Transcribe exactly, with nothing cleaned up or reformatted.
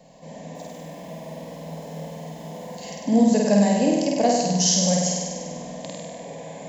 музыка новинки прослушивать